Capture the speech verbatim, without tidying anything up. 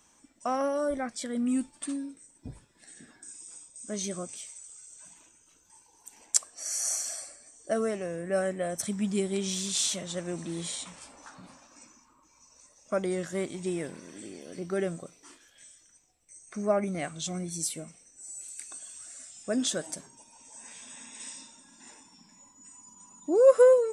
Oh, il a retiré Mewtwo. Vas-y, rock. Ah ouais, le, la, la tribu des Régis, j'avais oublié. Enfin, les, les, euh, les, les golems, quoi. Pouvoir lunaire, j'en étais sûr. One shot. Wouhou!